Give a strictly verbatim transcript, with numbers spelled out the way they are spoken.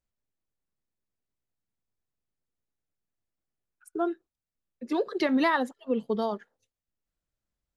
اصلا انت ممكن تعمليها على فكره بالخضار.